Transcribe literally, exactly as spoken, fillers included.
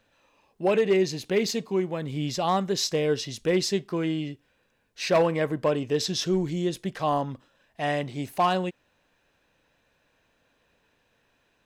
What it is, is basically when he's on the stairs, he's basically showing everybody this is who he has become, and he finally...